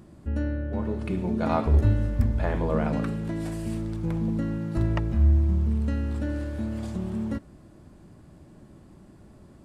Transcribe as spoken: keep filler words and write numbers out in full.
Wattle, giggle, gargle, Pamela Allen.